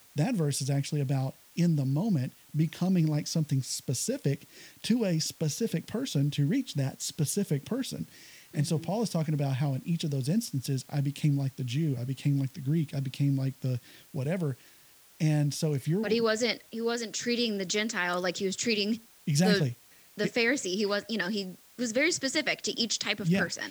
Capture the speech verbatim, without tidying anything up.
That verse is actually about in the moment becoming like something specific to a specific person to reach that specific person. And mm-hmm. so Paul is talking about how in each of those instances, I became like the Jew, I became like the Greek, I became like the whatever. And so if you're, but he wasn't, he wasn't treating the Gentile like he was treating exactly the, the it, Pharisee. He was, you know, he was very specific to each type of yeah. person.